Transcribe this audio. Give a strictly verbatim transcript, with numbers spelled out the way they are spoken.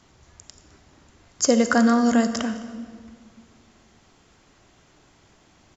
телеканал ретро